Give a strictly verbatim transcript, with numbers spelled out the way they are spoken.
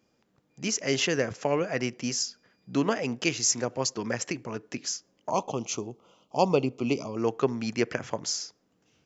This ensures that foreign entities do not engage in Singapore's domestic politics or control or manipulate our local media platforms.